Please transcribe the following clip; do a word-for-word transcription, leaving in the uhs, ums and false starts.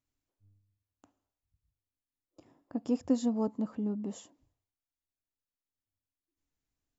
каких ты животных любишь